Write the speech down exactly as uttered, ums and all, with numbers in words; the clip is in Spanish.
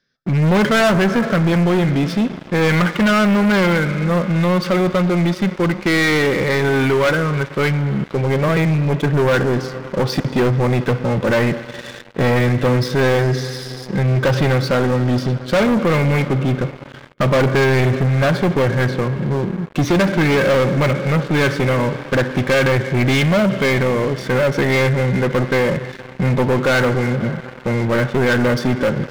Muy raras veces también voy en bici. Eh, más que nada no me no, no salgo tanto en bici porque el lugar en donde estoy como que no hay muchos lugares o sitios bonitos como para ir. Eh, entonces casi no salgo en bici. Salgo pero muy poquito. Aparte del gimnasio, pues eso. Quisiera estudiar, bueno, no estudiar sino practicar esgrima, pero se me hace que es un deporte un poco caro como, como para estudiarlo así tan,